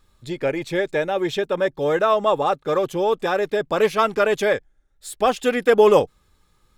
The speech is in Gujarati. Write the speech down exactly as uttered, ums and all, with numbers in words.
જે કરી છે તેના વિશે તમે કોયડાઓમાં વાત કરો છો ત્યારે તે પરેશાન કરે છે. સ્પષ્ટ રીતે બોલો.